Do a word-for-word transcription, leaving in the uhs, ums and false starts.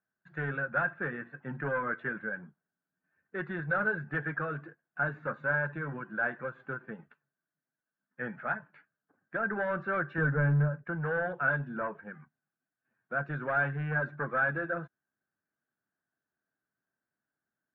instill that faith into our children. It is not as difficult as society would like us to think. In fact, God wants our children to know and love Him. That is why He has provided us